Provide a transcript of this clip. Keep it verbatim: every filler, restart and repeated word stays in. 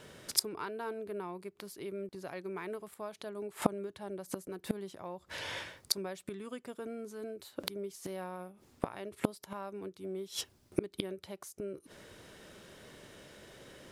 Zum anderen, genau, gibt es eben diese allgemeinere Vorstellung von Müttern, dass das natürlich auch zum Beispiel Lyrikerinnen sind, die mich sehr beeinflusst haben und die mich mit ihren Texten